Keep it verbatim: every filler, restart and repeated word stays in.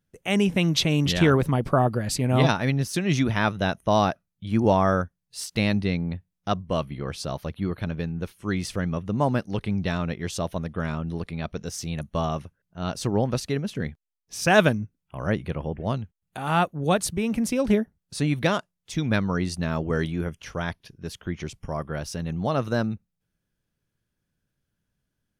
anything changed yeah. here with my progress, you know? Yeah, I mean, as soon as you have that thought, you are standing above yourself. Like you were kind of in the freeze frame of the moment, looking down at yourself on the ground, looking up at the scene above. Uh, so roll investigate a mystery. Seven. All right, you get a hold one. Uh, what's being concealed here? So you've got two memories now where you have tracked this creature's progress, and in one of them,